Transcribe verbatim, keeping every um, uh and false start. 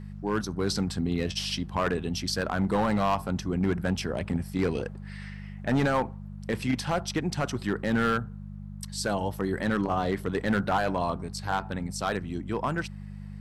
words of wisdom to me as she parted, and she said, "I'm going off into a new adventure. I can feel it." And you know, if you touch, get in touch with your inner self or your inner life or the inner dialogue that's happening inside of you, you'll understand